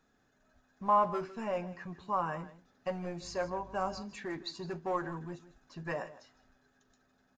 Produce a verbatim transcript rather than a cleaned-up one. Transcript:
Ma Bufang complied and moved several thousand troops to the border with Tibet.